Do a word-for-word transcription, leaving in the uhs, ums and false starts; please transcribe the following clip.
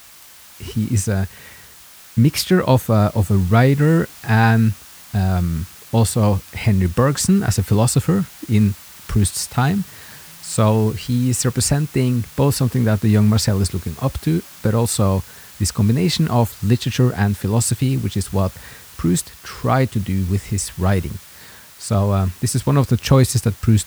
he is a mixture of a, of a writer and um, also Henry Bergson as a philosopher in Proust's time. So he is representing both something that the young Marcel is looking up to, but also this combination of literature and philosophy, which is what Proust tried to do with his writing. So uh, this is one of the choices that Proust